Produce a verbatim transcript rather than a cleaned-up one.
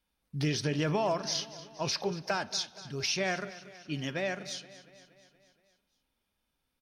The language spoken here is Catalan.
Des de llavors, els comtats d'Auxerre i Nevers